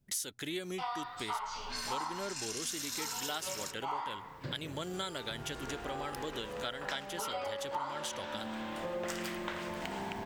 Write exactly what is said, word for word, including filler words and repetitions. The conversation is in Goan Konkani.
सक्रिय मीठ toothpaste, Bergner borosilicate glass water bottle आनी मन्ना नगांचें तुजें प्रमाण बदल कारण तांचें सद्याचें प्रमाण स्टॉकांत